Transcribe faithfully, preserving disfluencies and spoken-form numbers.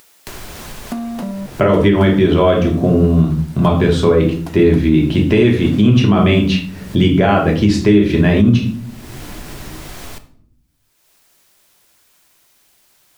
Para ouvir um episódio com uma pessoa aí que teve, que teve intimamente ligada, que esteve, né,